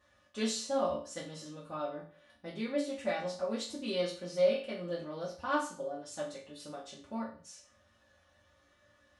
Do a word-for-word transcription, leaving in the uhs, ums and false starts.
"Just so," said Missus Micawber. "My dear Mister Traddles, I wish to be as prosaic and literal as possible on a subject of so much importance."